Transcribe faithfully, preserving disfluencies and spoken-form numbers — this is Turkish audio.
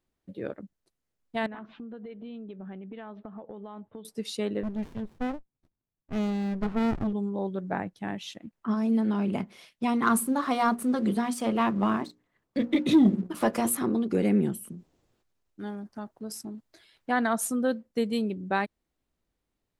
diyorum. Yani aslında dediğin gibi hani biraz daha olan pozitif şeyleri düşünsen eee, daha olumlu olur belki her şey. Aynen öyle. Yani aslında hayatında güzel şeyler var. Fakat sen bunu göremiyorsun. Evet, haklısın. Yani aslında dediğin gibi belki